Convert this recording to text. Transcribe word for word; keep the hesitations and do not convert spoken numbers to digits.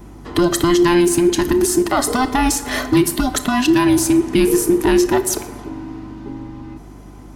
tūkstoš deviņsimt četrdesmit astotais līdz tūkstoš deviņsimt piecdesmitais gads.